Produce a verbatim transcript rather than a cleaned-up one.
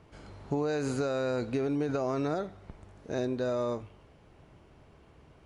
who has uh, given me the honor, and uh,